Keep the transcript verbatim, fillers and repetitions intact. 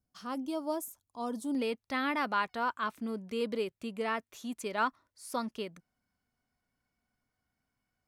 भाग्यवश, अर्जुनले टाढाबाट आफ्नो देब्रे तिघ्रा थिचेर सङ्केत